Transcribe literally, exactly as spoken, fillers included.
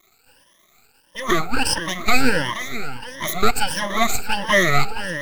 You are worshipping God as much as you're worshipping God.